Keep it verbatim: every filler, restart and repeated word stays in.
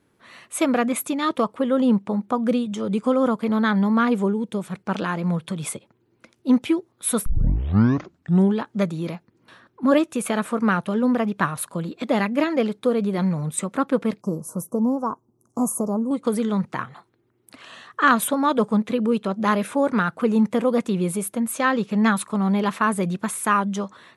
Sembra destinato a quell'Olimpo un po' grigio di coloro che non hanno mai voluto far parlare molto di sé. In più, sost- nulla da dire. Moretti si era formato all'ombra di Pascoli ed era grande lettore di D'Annunzio proprio perché sosteneva essere a lui così lontano. Ha a suo modo contribuito a dare forma a quegli interrogativi esistenziali che nascono nella fase di passaggio